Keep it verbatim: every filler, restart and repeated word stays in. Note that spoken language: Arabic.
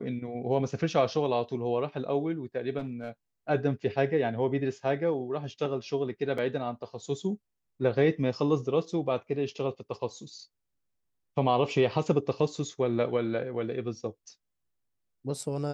انه هو ما سافرش على شغل على طول، هو راح الاول وتقريبا قدم في حاجه، يعني هو بيدرس حاجه وراح اشتغل شغل كده بعيدا عن تخصصه لغايه ما يخلص دراسته وبعد كده يشتغل في التخصص. فما اعرفش هي حسب التخصص ولا ولا ولا ايه بالظبط. بص، هو انا